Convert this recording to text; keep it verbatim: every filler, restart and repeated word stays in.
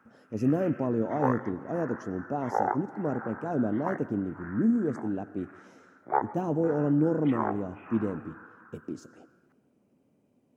Ja se näin paljon aiheutti ajatuksia mun päässä, että nyt kun mä rupean käymään näitäkin niin kuin lyhyesti läpi, niin tää voi olla normaalia pidempi episodi.